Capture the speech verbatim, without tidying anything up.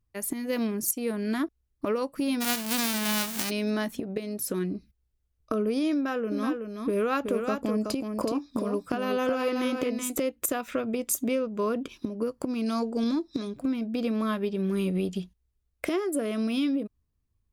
yasenze mu nsi yonna olw'okuyimba Love ne Matthew Benson. Oluyimba luno lwe lwatuuka ku ntikko mu lukalala lwa United States Afrobeats Billboard mu gw'ekkumi n'ogumu mu nkumi bbiri mu abiri mu ebiri. Kenzo ye muyimbi